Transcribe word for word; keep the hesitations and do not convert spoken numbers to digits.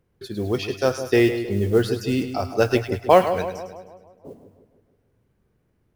to the Wichita State University Athletic Department.